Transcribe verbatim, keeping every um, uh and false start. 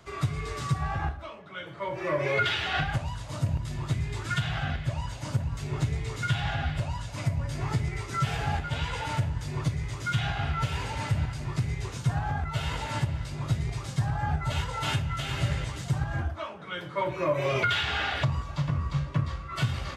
Coco. Coco.